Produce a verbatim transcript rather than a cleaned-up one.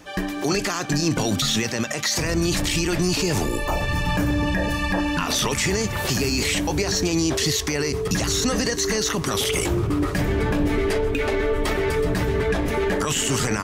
Unikátní pouť světem extrémních přírodních jevů. A zločiny, k jejichž objasnění přispěly jasnovidecké schopnosti. Rozsuřená